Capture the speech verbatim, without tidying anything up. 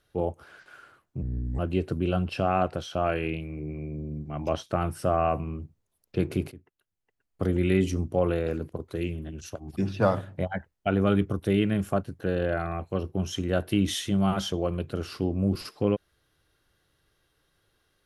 una dieta bilanciata, sai, mm, abbastanza mm, che, che- che privilegi un po' le, le proteine, insomma. Sì, chiaro. E anche a livello di proteine, infatti, te- è una cosa consigliatissima se vuoi mettere su muscolo.